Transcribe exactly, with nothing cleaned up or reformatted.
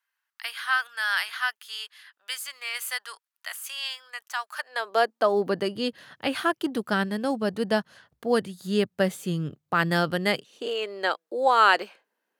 ꯑꯩꯍꯥꯛꯅ ꯑꯩꯍꯥꯛꯀꯤ ꯕꯤꯖꯤꯅꯦꯁ ꯑꯗꯨ ꯇꯁꯦꯡꯅ ꯆꯥꯎꯈꯠꯅꯕ ꯇꯧꯕꯗꯒꯤ ꯑꯩꯍꯥꯛꯀꯤ ꯗꯨꯀꯥꯟ ꯑꯅꯧꯕ ꯑꯗꯨꯗ ꯄꯣꯠ ꯌꯦꯞꯄꯁꯤꯡ ꯄꯥꯅꯕꯅ ꯍꯦꯟꯅ ꯋꯥꯔꯦ꯫